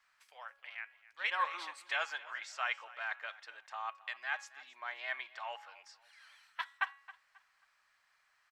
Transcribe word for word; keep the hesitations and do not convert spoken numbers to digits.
for it, man. You know who doesn't recycle back up to the top, and that's the Miami Dolphins.